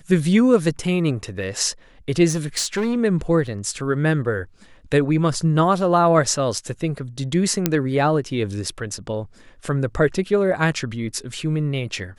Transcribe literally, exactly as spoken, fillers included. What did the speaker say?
The view of attaining to this, it is of extreme importance to remember that we must not allow ourselves to think of deducing the reality of this principle from the particular attributes of human nature.